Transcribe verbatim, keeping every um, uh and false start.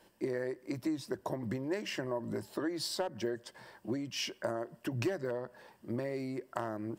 Uh, it is the combination of the three subjects which uh, together may um,